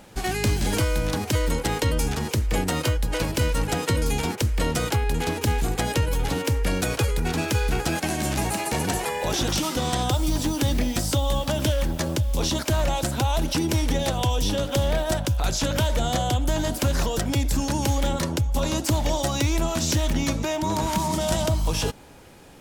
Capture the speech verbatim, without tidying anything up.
عاشق شدم یه جوره بی سابقه، عاشق تر از هر کی میگه عاشقه. هر چقدرم دلت بخواد میتونم پای تو با این عاشقی بمونم. عاشق